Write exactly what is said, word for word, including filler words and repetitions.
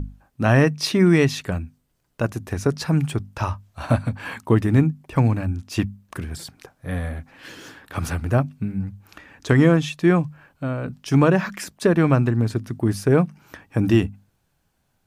나의 치유의 시간, 따뜻해서 참 좋다. 골디는 평온한 집, 그러셨습니다. 예, 감사합니다. 음, 정혜연 씨도요, 어, 주말에 학습 자료 만들면서 듣고 있어요. 현디,